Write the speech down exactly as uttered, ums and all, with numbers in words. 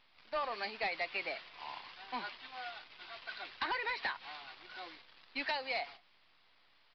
道路の被害だけで。あっちは上がったかい。上がりました。床上。床上。